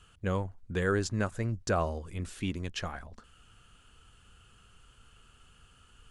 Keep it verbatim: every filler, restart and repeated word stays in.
No, there is nothing dull in feeding a child.